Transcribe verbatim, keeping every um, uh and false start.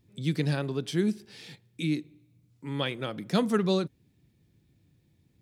You can handle the truth. It might not be comfortable.